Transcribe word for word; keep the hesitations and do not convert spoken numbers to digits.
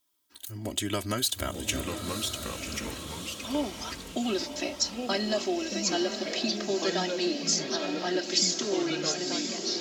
And what do you love most about the job? Love most about the job? Oh, all of it. I love all of it. I love the people that I meet. Um, I love the stories that I get.